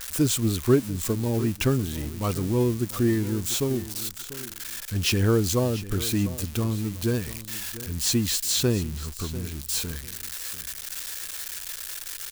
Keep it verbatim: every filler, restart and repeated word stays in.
This was written from all eternity by the will of the Creator of souls. And Scheherazade perceived the dawn of day, and ceased saying her permitted say.